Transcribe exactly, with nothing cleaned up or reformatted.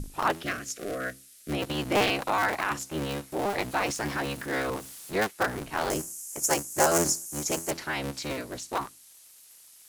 podcast, or maybe they are asking you for advice on how you grew your firm, Kelly. It's like those, you take the time to respond.